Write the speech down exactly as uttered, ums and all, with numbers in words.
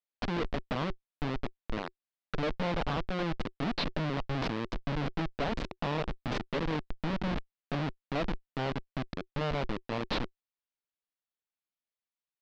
to adopt a global offering to each analyzer and do best all of these various duties and let it all to the global approach.